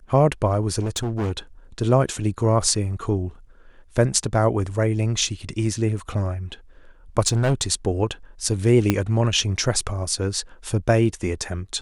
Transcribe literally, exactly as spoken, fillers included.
Hard by was a little wood, delightfully grassy and cool, fenced about with railings she could easily have climbed, but a notice board, severely admonishing trespassers, forbade the attempt.